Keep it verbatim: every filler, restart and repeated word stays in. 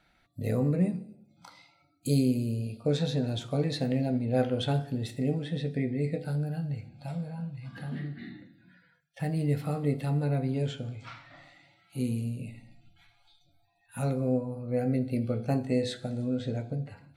de hombre y cosas en las cuales anhelan mirar los ángeles. Tenemos ese privilegio tan grande, tan grande, tan, tan inefable, tan maravilloso. Y algo realmente importante es cuando uno se da cuenta